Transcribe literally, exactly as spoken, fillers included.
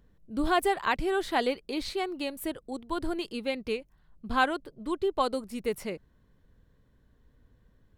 দুহাজার আঠেরো সালের এশিয়ান গেমসের উদ্বোধনী ইভেন্টে ভারত দুটি পদক জিতেছে।